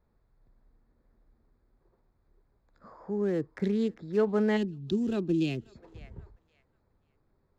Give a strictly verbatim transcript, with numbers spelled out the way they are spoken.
хуя крик ебаная дура блядь